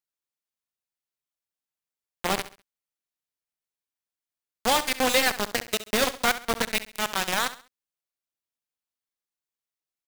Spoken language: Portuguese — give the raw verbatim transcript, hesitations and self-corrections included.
Homem e mulher, você tem Deus, sabe que você tem que trabalhar?